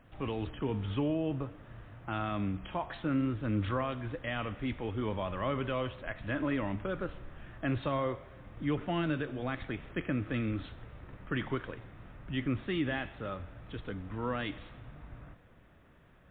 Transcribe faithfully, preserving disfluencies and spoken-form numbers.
hospitals to absorb um, toxins and drugs out of people who have either overdosed accidentally or on purpose, and so you'll find that it will actually thicken things pretty quickly. But you can see that's uh, just a great